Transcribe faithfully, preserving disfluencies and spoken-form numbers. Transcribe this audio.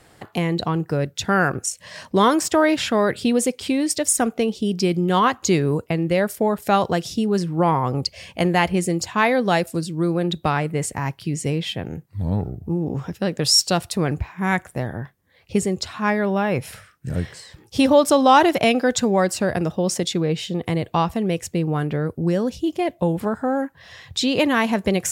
and on good terms. Long story short, he was accused of something he did not do and therefore felt like he was wronged and that his entire life was ruined by this accusation. Whoa. Ooh, I feel like there's stuff to unpack there. His entire life. Yikes. He holds a lot of anger towards her and the whole situation, and it often makes me wonder, will he get over her? G and I have been